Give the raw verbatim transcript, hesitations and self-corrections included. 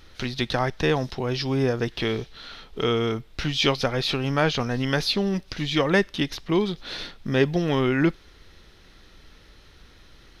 police de caractère, on pourrait jouer avec euh, euh, plusieurs arrêts sur image dans l'animation, plusieurs L E D qui explosent, mais bon, euh, le